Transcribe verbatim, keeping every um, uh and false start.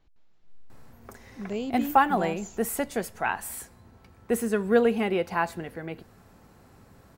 Baby and finally, mess. the citrus press. This is a really handy attachment if you're making